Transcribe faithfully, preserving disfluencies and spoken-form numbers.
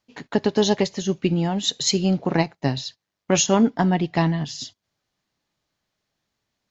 No dic que totes aquestes opinions siguin correctes, però són americanes.